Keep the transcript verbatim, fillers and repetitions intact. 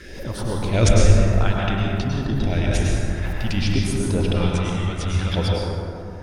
Erst einige intime Details, die die Spitze der Stasi über sie herausholen.